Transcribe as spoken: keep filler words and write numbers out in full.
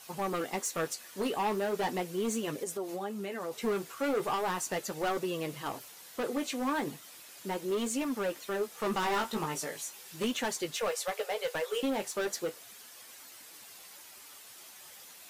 hormone experts, we all know that magnesium is the one mineral to improve all aspects of well-being and health. But which one? Magnesium Breakthrough from Bioptimizers, the trusted choice recommended by leading experts with